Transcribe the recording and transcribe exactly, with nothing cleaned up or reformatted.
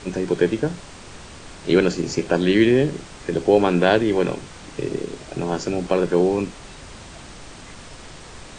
preguntas hipotéticas. Y bueno, si, si estás libre, te lo puedo mandar y bueno, eh, nos hacemos un par de preguntas.